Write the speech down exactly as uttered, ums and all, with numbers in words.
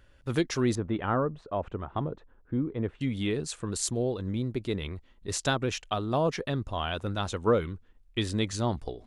The victories of the Arabs after Muhammad, who in a few years from a small and mean beginning established a larger empire than that of Rome, is an example.